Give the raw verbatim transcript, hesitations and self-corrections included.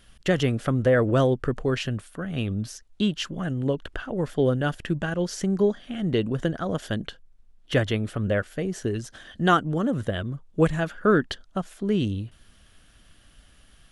Judging from their well-proportioned frames, each one looked powerful enough to battle single-handed with an elephant. Judging from their faces, not one of them would have hurt a flea.